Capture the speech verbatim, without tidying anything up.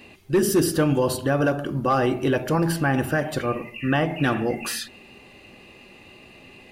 This system was developed by electronics manufacturer Magnavox.